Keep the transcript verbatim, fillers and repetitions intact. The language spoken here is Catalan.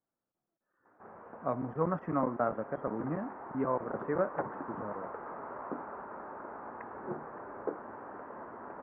Al Museu Nacional d'Art de Catalunya hi ha obra seva exposada.